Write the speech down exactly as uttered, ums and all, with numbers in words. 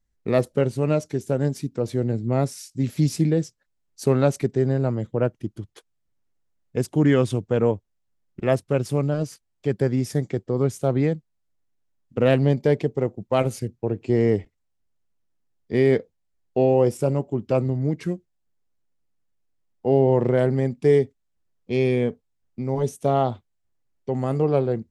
Las personas que están en situaciones más difíciles son las que tienen la mejor actitud. Es curioso, pero las personas que te dicen que todo está bien, realmente hay que preocuparse porque eh, o están ocultando mucho o realmente eh, no está tomando la, la